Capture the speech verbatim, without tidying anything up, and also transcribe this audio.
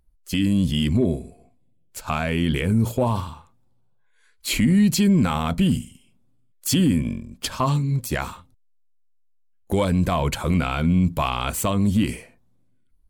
今已暮，采莲花，取金纳币，进昌家。官到城南把桑叶，